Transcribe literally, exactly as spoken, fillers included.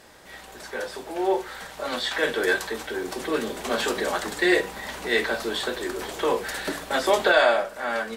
ですからそこをあのしっかりとやっていくということに、まあ、焦点を当てて、えー、活動したということと、まあ、その他に